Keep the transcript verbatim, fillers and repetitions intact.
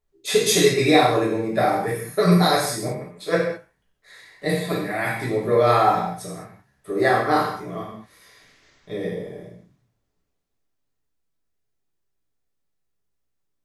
ce, ce le tiriamo le gomitate al massimo, cioè, e poi un attimo prova, insomma, proviamo un attimo, no? Eh,